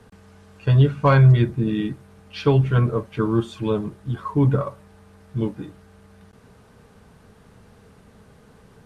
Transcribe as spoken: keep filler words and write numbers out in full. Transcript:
Can you find me the Children of Jerusalem Yehuda movie?